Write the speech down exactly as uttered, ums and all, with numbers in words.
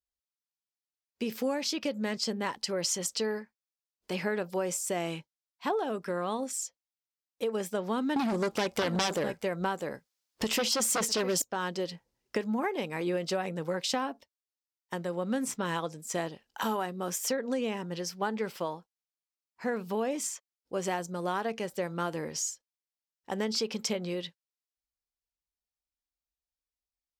Before she could mention that to her sister, they heard a voice say, "Hello, girls." It was the woman who looked like their mother. Like their mother. Patricia's sister responded, "Good morning. Are you enjoying the workshop?" And the woman smiled and said, "Oh, I most certainly am. It is wonderful." Her voice was as melodic as their mother's. And then she continued,